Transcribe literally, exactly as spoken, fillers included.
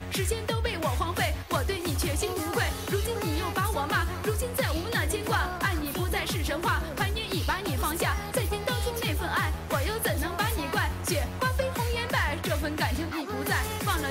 时间都被我荒废，我对你确信无愧。如今你又把我骂，如今再无那牵挂，爱你不再是神话，怀念已把你放下。再见当初那份爱，我又怎能把你怪？雪花飞红颜败，这份感情已不在。忘了